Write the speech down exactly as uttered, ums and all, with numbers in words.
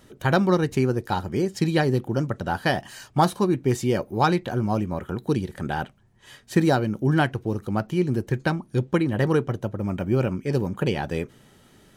தடம்புலரச் செய்வதற்காகவே Syria இதற்கு உடன்பட்டதாக மாஸ்கோவில் பேசிய வாலிட் அல் மௌலிம் அவர்கள் கூறியிருக்கின்றார். சிரியாவின் உள்நாட்டுப் போருக்கு மத்தியில் இந்த திட்டம் எப்படி நடைமுறைப்படுத்தப்படும் என்ற விவரம் எதுவும் கிடையாது.